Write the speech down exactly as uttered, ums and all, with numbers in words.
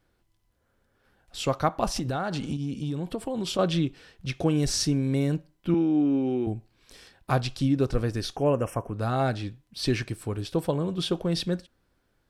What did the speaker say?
Sua capacidade, e, e eu não estou falando só de, de conhecimento adquirido através da escola, da faculdade, seja o que for. Eu estou falando do seu conhecimento